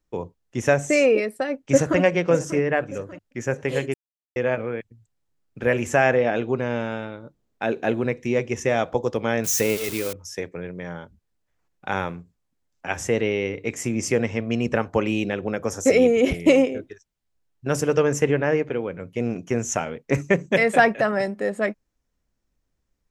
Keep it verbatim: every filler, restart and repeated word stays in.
po. Sí, Quizás, exacto. quizás tenga que considerarlo, quizás tenga que considerar eh, realizar eh, alguna, al- alguna actividad que sea poco tomada en serio, no sé, ponerme a, a- a hacer eh, exhibiciones en mini trampolín, alguna cosa así, porque creo Sí, que no se lo toma en serio nadie, pero bueno, quién, quién sabe. exactamente, exactamente.